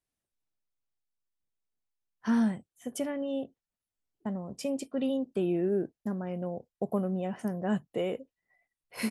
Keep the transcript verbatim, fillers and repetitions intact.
はい。そちらに、あの、チンチクリーンっていう名前のお好み屋さんがあって、